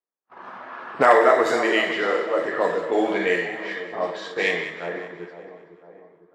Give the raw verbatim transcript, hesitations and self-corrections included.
Now, that was in the age, uh, what they call the golden age of Spain, right?